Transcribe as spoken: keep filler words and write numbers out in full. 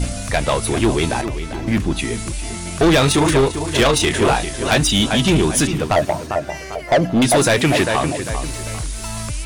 感到左右为难，犹豫不决。欧阳修说，只要写出来，韩琦一定有自己的办法。韩琦坐在政治堂。